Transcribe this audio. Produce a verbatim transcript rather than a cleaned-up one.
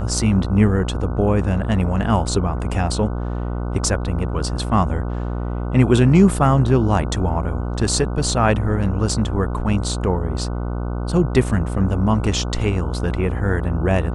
seemed nearer to the boy than anyone else about the castle, excepting it was his father, and it was a newfound delight to Otto to sit beside her and listen to her quaint stories, so different from the monkish tales that he had heard and read in